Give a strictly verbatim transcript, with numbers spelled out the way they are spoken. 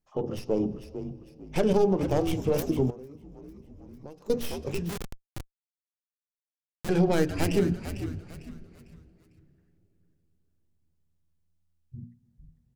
هو مش موجود. هل هو ما بيتعبش في رئاسة الجمهورية؟ ما اعتقدش اكيد. هل هو هيتحاكم؟